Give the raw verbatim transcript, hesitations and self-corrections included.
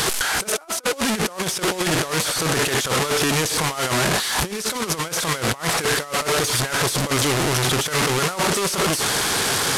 Все по-дигитални, все по-дигитални са да кетчъпват и ние си помагаме. Ние не искаме да заместваме банките, така нататък с някаква супер ожесточената война, опитва да се